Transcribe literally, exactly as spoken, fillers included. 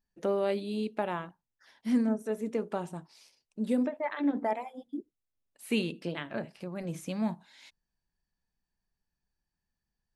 todo allí para, no sé si te pasa. Yo empecé a anotar ahí. Sí, claro, es que buenísimo.